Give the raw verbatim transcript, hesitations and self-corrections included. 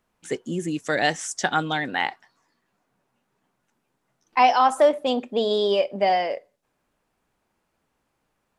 makes it easy for us to unlearn that. I also think the the